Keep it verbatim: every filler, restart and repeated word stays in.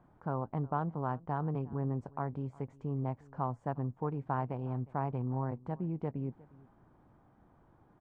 Ko and Bonvalot dominate women's R D sixteen. Next call seven forty-five a m Friday. More at w w w